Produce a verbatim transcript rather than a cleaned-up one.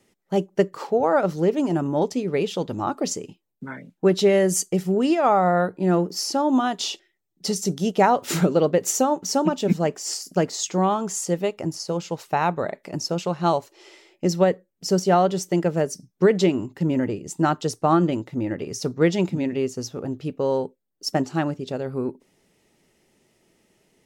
like the core of living in a multiracial democracy. Right. Which is, if we are, you know, so much, just to geek out for a little bit, so so much of like like strong civic and social fabric and social health is what sociologists think of as bridging communities, not just bonding communities. So bridging communities is when people spend time with each other who